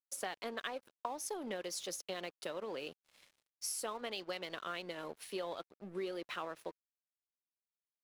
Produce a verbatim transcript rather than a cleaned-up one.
that. And I've also noticed, just anecdotally, so many women I know feel a really powerful